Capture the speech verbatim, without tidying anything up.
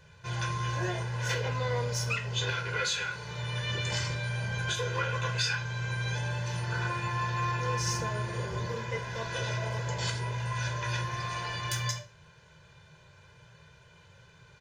Si Amor mismo. Salamat, Gracia. Gusto ko na magpamisa. So, gumpit ka pala pala.